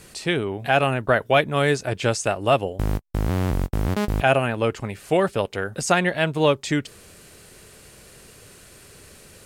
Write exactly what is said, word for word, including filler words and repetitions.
Two, add on a bright white noise at just that level. Add on a low twenty-four filter. Assign your envelope to